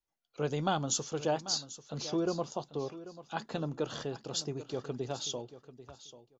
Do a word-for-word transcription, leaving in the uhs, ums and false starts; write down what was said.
Roedd ei mam yn suffraget, yn llwyr ymwrthodwr ac yn ymgyrchydd dros ddiwygio cymdeithasol.